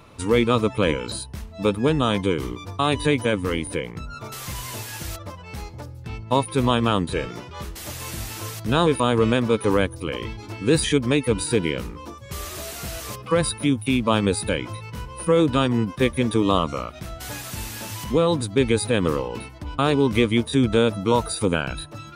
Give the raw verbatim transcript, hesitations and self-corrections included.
raid other players. But when I do, I take everything. Off to my mountain. Now if I remember correctly, this should make obsidian. Press Q key by mistake. Throw diamond pick into lava. World's biggest emerald. I will give you two dirt blocks for that.